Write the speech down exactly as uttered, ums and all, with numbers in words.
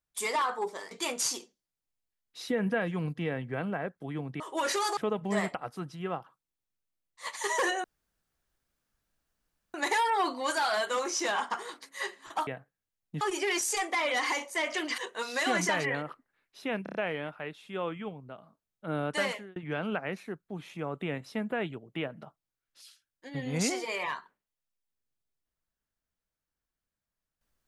绝大部分电器。现在用电，原来不用电。我说的说的不是打字机吧？没有那么古早的东西了。哦，到底就是现代人还在正常，呃、没有像是现代人，现代人还需要用的，呃，但是原来是不需要电，现在有电的。嗯，是这样。